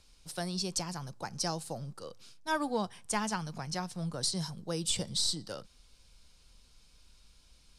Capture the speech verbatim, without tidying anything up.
分一些家长的管教风格。那如果家长的管教风格是很威权式的，